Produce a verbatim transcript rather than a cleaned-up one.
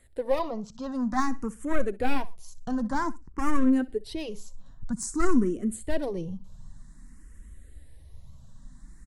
the Romans giving back before the Goths, and the Goths following up the chase, but slowly and steadily.